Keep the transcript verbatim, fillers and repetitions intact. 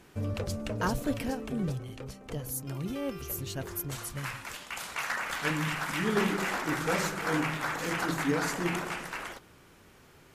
Afrika Uninet, das neue Wissenschaftsnetzwerk. I'm really impressed and enthusiastic